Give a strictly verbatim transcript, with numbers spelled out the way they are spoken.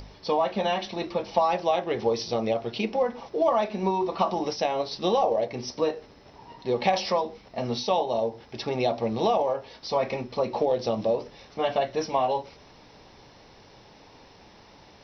So I can actually put five library voices on the upper keyboard, or I can move a couple of the sounds to the lower. I can split the orchestral and the solo between the upper and the lower, so I can play chords on both. As a matter of fact, this model